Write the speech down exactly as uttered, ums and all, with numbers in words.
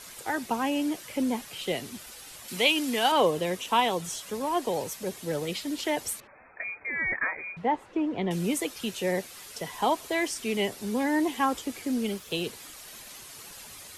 are buying connection. They know their child struggles with relationships, investing in a music teacher to help their student learn how to communicate